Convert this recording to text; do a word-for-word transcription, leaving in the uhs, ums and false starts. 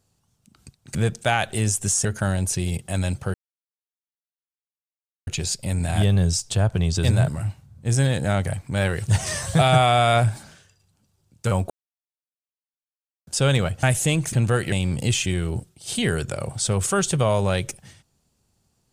that that is the currency, and then purchase in that. Yen is Japanese, isn't in it? That, isn't it? Okay, there we go. uh, don't. So anyway, I think convert your name issue here though. So first of all, like